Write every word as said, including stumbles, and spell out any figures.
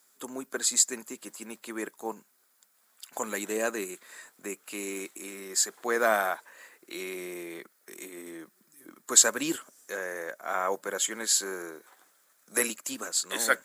muy persistente que tiene que ver con, con la idea de, de que eh, se pueda eh, eh, pues abrir eh, a operaciones eh, delictivas, ¿no? Exacto.